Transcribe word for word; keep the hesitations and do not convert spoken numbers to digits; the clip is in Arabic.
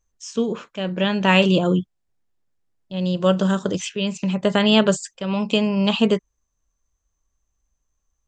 السوق كبراند عالي قوي. يعني برضه هاخد experience من حتة تانية، بس كان ممكن من ناحية